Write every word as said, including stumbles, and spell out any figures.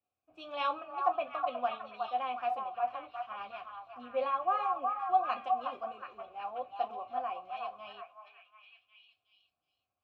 จริง ๆ แล้วมันไม่จำเป็นต้องเป็นวันนี้ก็ได้นะคะ สมมุติว่าถ้าลูกค้าเนี่ยมีเวลาว่างช่วงหลังจากนี้หรือวันอื่น ๆ แล้วสะดวกเมื่อไร อย่างเงี้ย ยังไง